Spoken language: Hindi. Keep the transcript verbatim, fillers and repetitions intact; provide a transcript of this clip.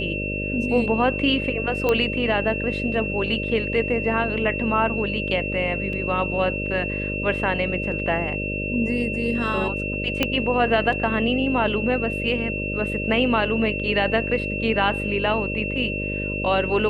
वो जी। बहुत ही फेमस होली थी, राधा कृष्ण जब होली खेलते थे, जहाँ लठमार होली कहते हैं, अभी भी वहाँ बहुत बरसाने में चलता है। जी जी तो हाँ। उसके पीछे की बहुत ज्यादा कहानी नहीं मालूम है, बस ये है, बस इतना ही मालूम है कि राधा कृष्ण की रास लीला होती थी और वो लोग